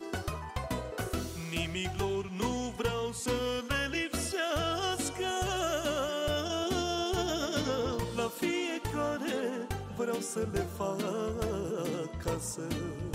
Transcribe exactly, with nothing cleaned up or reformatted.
Nimic lor nu vreau să le lipsească, la fiecare vreau să le fac casă.